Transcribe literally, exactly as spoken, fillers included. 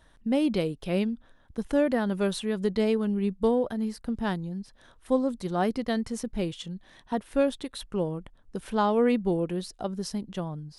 May Day came, the third anniversary of the day when Ribot and his companions, full of delighted anticipation, had first explored the flowery borders of the Saint John's.